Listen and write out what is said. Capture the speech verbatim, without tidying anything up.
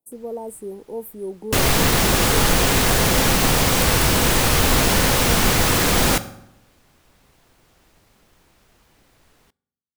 tí Bọ́lá ṣe ó fi ogún